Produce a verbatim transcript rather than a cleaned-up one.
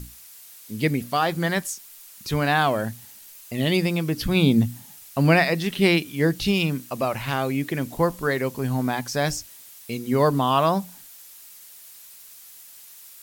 Give me five minutes to an hour and anything in between. I'm going to educate your team about how you can incorporate Oakley Home Access in your model